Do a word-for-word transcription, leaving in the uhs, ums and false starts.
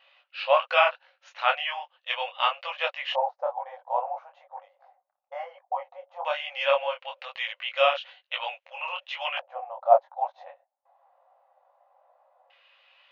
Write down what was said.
সরকার, স্থানীয় এবং আন্তর্জাতিক সংস্থাগুলির কর্মসূচিগুলি এই ঐতিহ্যবাহী নিরাময় পদ্ধতির বিকাশ এবং পুনরুজ্জীবনের জন্য কাজ করছে।